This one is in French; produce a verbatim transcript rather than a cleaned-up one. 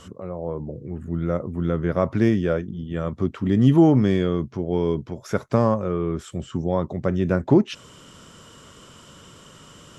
Alors, euh, bon, vous l'a- vous l'avez rappelé, il y a, il y a un peu tous les niveaux, mais euh, pour, euh, pour certains, euh, sont souvent accompagnés d'un coach.